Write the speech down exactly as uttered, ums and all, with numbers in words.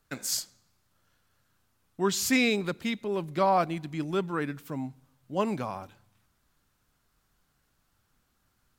We're seeing the people of God need to be liberated from one God.